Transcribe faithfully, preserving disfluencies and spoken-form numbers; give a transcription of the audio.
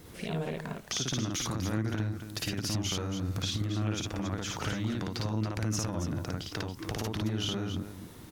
i Amerykanów. Przy czym na przykład Węgry twierdzą, że właśnie nie należy pomagać Ukrainie, bo to napędza wojnę, tak? I to powoduje, że